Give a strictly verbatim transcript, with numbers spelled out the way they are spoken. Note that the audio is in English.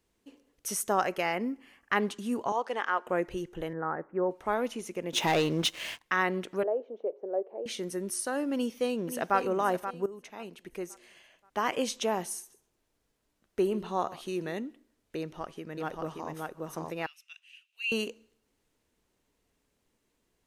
to start again. And you are going to outgrow people in life. Your priorities are going to change, and relationships and locations and so many things many about things your life about will change, because that is just being part human, being part human, being like, part we're human like we're something half. else. But we